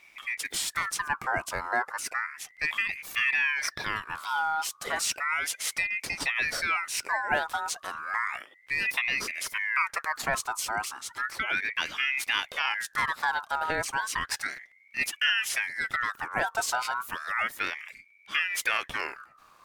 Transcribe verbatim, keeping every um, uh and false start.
It's extensive reports on local schools, elite theaters, peer reviews, test scores, student teacher ratio, school rankings, and more. The information is from multiple trusted sources, including the Hayes dot com's dedicated in-house research team. It's also you can make the right decision for your family. Hayes dot com.